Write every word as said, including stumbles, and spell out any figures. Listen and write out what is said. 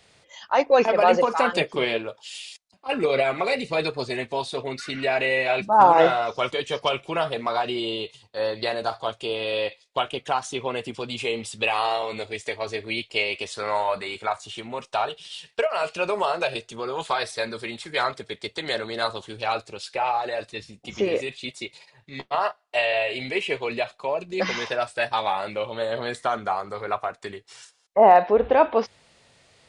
Hai Eh, qualche ma base l'importante è funky? quello. Allora, magari poi dopo se ne posso consigliare Vai. alcuna, qualche- c'è qualcuna che magari eh, viene da qualche, qualche classicone tipo di James Brown, queste cose qui che, che sono dei classici immortali. Però un'altra domanda che ti volevo fare, essendo principiante, perché te mi hai nominato più che altro scale, altri si- tipi di Sì. esercizi, ma eh, invece con gli accordi come te la stai cavando? Come, come sta andando quella parte lì? Eh, purtroppo